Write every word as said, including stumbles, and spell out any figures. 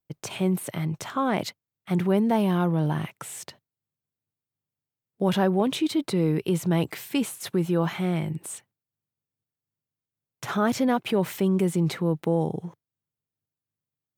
tense and tight, and when they are relaxed. What I want you to do is make fists with your hands. Tighten up your fingers into a ball.